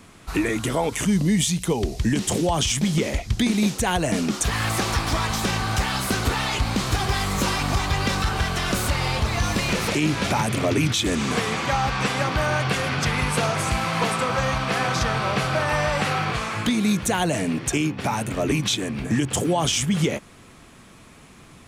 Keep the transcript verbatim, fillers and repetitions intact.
Les grands crus musicaux, le trois juillet, Billy Talent. Et Bad Religion. Billy Talent et Bad Religion, le trois juillet.